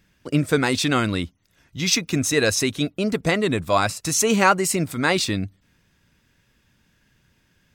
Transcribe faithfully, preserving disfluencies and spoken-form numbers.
Information only. You should consider seeking independent advice to see how this information